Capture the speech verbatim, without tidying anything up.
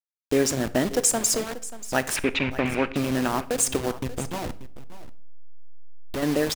there's an event of some sort, like switching from working in an office to working from home. Then there's